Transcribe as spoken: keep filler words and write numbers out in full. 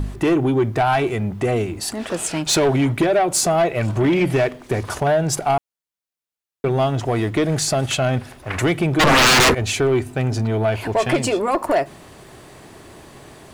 did, we would die in days. Interesting. So you get outside and breathe that, that cleansed your lungs while you're getting sunshine and drinking good water, and surely things in your life will well, change. Well, could you, real quick,